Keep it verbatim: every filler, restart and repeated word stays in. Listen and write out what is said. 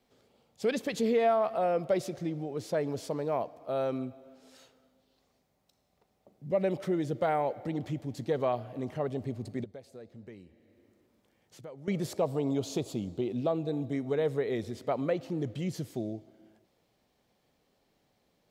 So in this picture here, um, basically what we're saying was summing up. Um, Run M Crew is about bringing people together and encouraging people to be the best that they can be. It's about rediscovering your city, be it London, be it whatever it is. It's about making the beautiful